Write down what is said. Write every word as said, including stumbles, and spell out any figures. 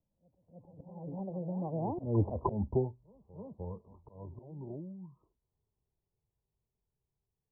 La grande région de Montréal. Mais ça compte pas. En zone rouge.